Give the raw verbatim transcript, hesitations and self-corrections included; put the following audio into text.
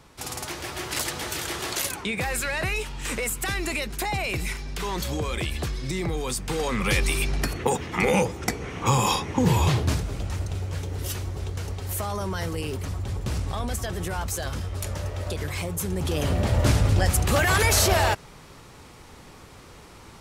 You guys ready? It's time to get paid! Don't worry, Demo was born ready. Oh, more! Oh, oh. Follow my lead. Almost at the drop zone. Get your heads in the game. Let's put on a show!